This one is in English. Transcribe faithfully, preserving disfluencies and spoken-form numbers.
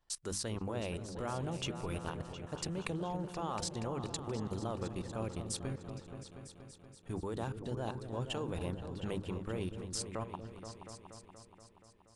The same way, Brown Ochipoila had to make a long fast in order to win the love of his guardian spirit, who would after that watch over him to make him brave and strong.